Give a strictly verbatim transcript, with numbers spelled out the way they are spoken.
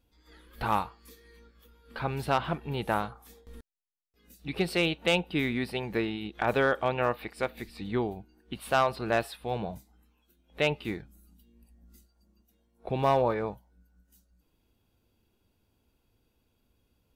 다, 감사합니다. You can say thank you using the other honorific suffix yo. It sounds less formal. Thank you. 고마워요.